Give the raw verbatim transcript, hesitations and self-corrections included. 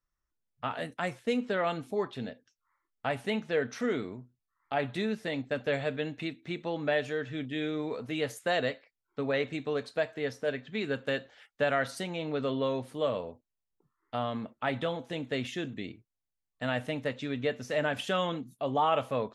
I, I think they're unfortunate. I think they're true. I do think that there have been pe- people measured who do the aesthetic the way people expect the aesthetic to be, that that that are singing with a low flow. Um, I don't think they should be. And I think that you would get this. And I've shown a lot of folks